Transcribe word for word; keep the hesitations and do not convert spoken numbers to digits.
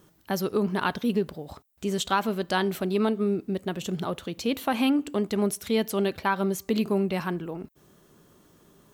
also irgendeine Art Regelbruch. Diese Strafe wird dann von jemandem mit einer bestimmten Autorität verhängt und demonstriert so eine klare Missbilligung der Handlung.